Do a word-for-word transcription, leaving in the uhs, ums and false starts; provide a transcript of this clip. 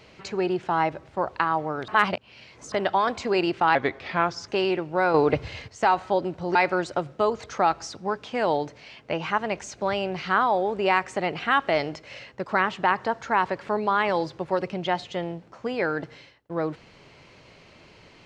two eighty-five for hours. Spend on two eighty-five at Cascade Road. South Fulton police drivers of both trucks were killed. They haven't explained how the accident happened. The crash backed up traffic for miles before the congestion cleared the road.